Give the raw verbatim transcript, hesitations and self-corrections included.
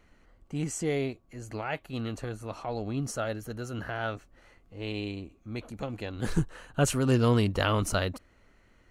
D C A is lacking in terms of the Halloween side is it doesn't have a Mickey Pumpkin. That's really the only downside.